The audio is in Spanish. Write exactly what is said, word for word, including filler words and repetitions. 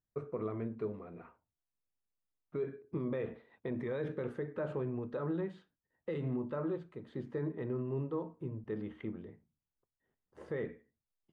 por la mente humana. B. Entidades perfectas o inmutables e inmutables que existen en un mundo inteligible. C.